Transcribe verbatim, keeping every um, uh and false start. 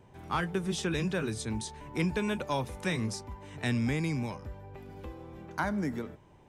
artificial intelligence, Internet of Things, and many more. I'm Nikhil.